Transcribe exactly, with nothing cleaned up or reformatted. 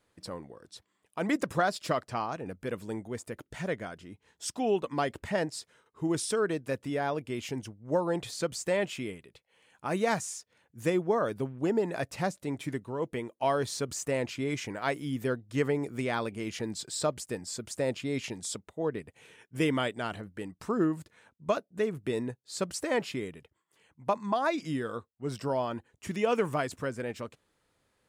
its own words. On Meet the Press, Chuck Todd, in a bit of linguistic pedagogy, schooled Mike Pence, who asserted that the allegations weren't substantiated. Ah, uh, yes, they were. The women attesting to the groping are substantiation, that is they're giving the allegations substance, substantiation, supported. They might not have been proved, but they've been substantiated. But my ear was drawn to the other vice presidential